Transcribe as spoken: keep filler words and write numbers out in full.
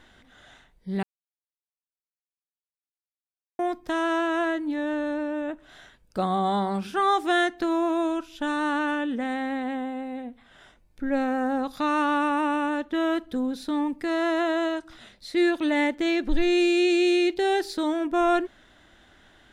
La montagne, quand Jean vint au chalet, pleura de tout son cœur sur les débris de son bonheur.